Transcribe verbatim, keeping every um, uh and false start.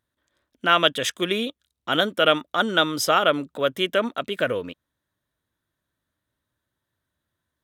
नाम चष्कुली, अनन्तरम् अन्नं सारं क्वथितम् अपि करोमि